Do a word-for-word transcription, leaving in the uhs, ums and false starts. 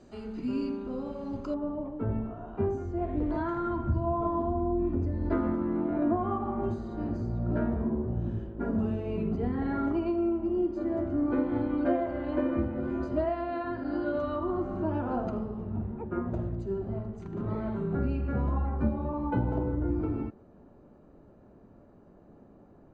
People go, I said now go down, horses go, way down in Egypt land, tell Pharaoh to let my people go.